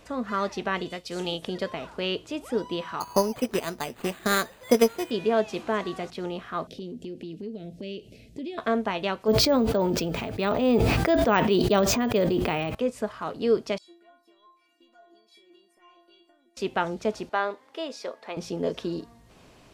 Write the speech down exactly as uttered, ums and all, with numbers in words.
创校一百二十周年庆祝大会，这次伫校方积极安排之下，特别设立了一百二十周年校庆筹备委员会，除了安排了各种动静台表演，佮大力邀请到历届的杰出校友接受表扬，希望优秀的人才会当一棒接一棒继续传承落去。